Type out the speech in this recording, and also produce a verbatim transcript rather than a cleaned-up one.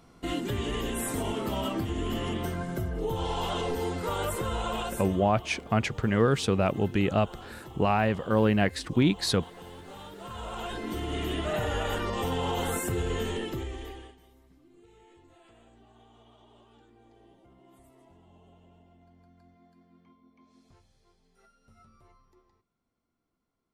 A watch entrepreneur, so that will be up live early next week. So